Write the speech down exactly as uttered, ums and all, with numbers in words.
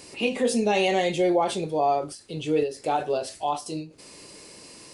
Hey, Chris and Diana, I enjoy watching the vlogs. Enjoy this. God bless. Austin.